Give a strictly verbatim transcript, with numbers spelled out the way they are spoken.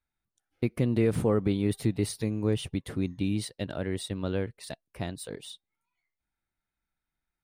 It can therefore be used to distinguish between these and other similar cancers.